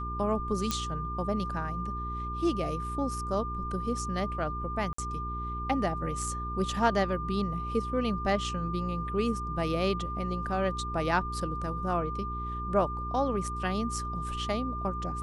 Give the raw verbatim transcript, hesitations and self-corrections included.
or opposition of any kind, he gave full scope to his natural propensity, and avarice, which had ever been his ruling passion, being increased by age and encouraged by absolute authority, broke all restraints of shame or justice.